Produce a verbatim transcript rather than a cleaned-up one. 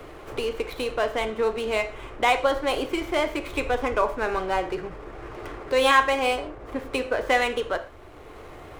Sixty percent जो भी है। डायपर्स में इसी से सिक्सटी परसेंट ऑफ में मंगाती हूँ, तो यहाँ पे है फिफ्टी सेवेंटी पर